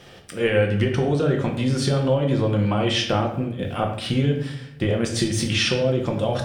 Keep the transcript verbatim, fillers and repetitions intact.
Äh, die Virtuosa, die kommt dieses Jahr neu, die soll im Mai starten ab Kiel. Die M S C Seashore, die kommt auch